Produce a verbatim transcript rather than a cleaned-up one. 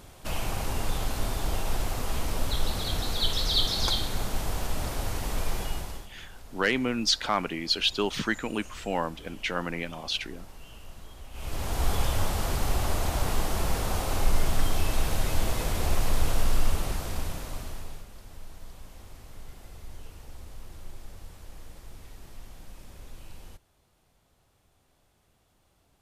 Raimund's comedies are still frequently performed in Germany and Austria.